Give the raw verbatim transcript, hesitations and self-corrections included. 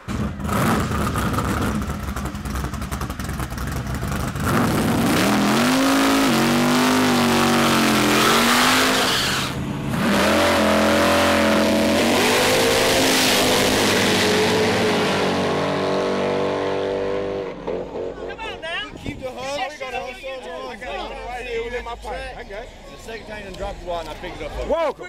My pipe. Okay. The second time and dropped the wall and I picked it up. Welcome.